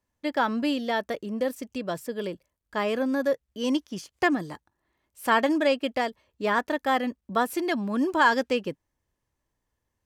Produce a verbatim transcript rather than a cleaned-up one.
ഒരു കമ്പിയില്ലാത്ത ഇന്റർസിറ്റി ബസുകളിൽ കയറുന്നത് എനിക്കിഷ്ടമല്ല. സഡൻ ബ്രേക്കിട്ടാൽ യാത്രക്കാരൻ ബസിൻ്റെ മുൻഭാഗത്തേക്ക് .